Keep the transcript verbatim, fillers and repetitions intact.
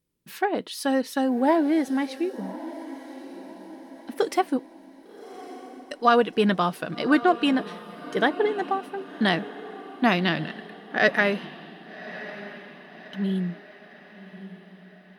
Fridge. So, so where is my street room? I've looked everywhere. Why would it be in the bathroom? It would not be in the... Did I put it in the bathroom? No. No, no, no. I... I, I mean...